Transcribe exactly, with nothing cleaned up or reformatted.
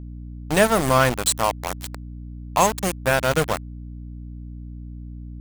Never mind the stopwatch. I'll take that other one.